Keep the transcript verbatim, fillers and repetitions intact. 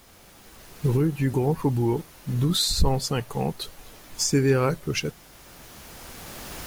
Rue du Grand Faubourg, douze, cent cinquante Sévérac-le-Château